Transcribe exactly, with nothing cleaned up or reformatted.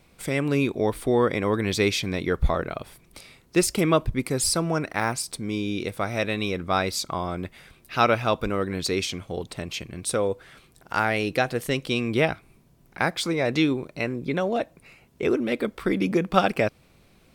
family or for an organization that you're part of. This came up because someone asked me if I had any advice on how to help an organization hold tension. And so I got to thinking, yeah, actually I do. And you know what? It would make a pretty good podcast.